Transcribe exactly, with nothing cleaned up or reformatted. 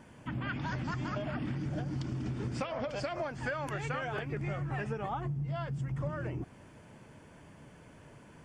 So, someone film or something. Is it on? Yeah, it's recording.